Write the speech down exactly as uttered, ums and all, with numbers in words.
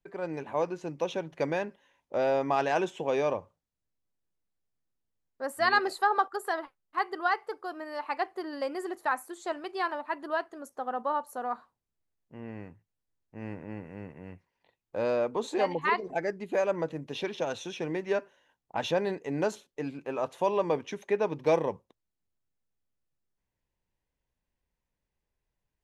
الفكرة ان الحوادث انتشرت كمان آه، مع العيال الصغيرة. بس انا مش فاهمه القصه لحد دلوقتي، ك- من الحاجات اللي نزلت في على السوشيال ميديا انا لحد دلوقتي مستغرباها بصراحه. امم امم امم امم آه، بص، هي يعني المفروض حاجه. الحاجات دي فعلا ما تنتشرش على السوشيال ميديا، عشان ال- الناس ال- الاطفال لما بتشوف كده بتجرب.